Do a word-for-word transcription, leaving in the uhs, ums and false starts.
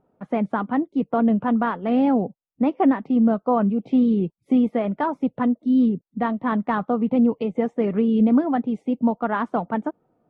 แสนสามพัน กีบต่อ หนึ่งพัน บาทแล้วในขณะที่เมื่อก่อนอยู่ที่ สี่แสนเก้าสิบพัน กีบดังทานกล่าวต่อวิทยุเอเชียเสรีในเมื่อวันที่สิบมกราคมสองพัน